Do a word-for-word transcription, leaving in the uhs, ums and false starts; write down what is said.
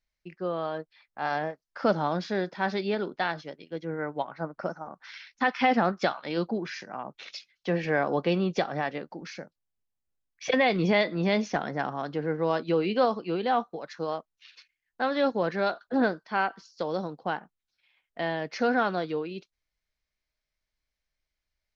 一个呃课堂是，它是耶鲁大学的一个就是网上的课堂，它开场讲了一个故事啊，就是我给你讲一下这个故事。现在你先你先想一下哈，就是说有一个有一辆火车，那么这个火车它走得很快，呃，车上呢有一